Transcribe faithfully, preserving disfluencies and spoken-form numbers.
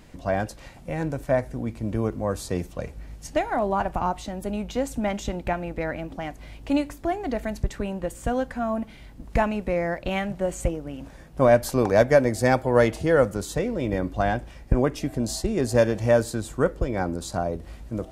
plants, and the fact that we can do it more safely. So there are a lot of options, and you just mentioned gummy bear implants. Can you explain the difference between the silicone gummy bear and the saline? No, absolutely. I've got an example right here of the saline implant, and what you can see is that it has this rippling on the side. And the